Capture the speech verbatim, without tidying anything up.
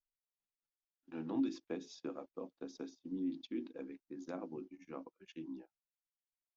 Le nom d'espèce se rapporte à sa similitude avec les arbres du genre Eugenia.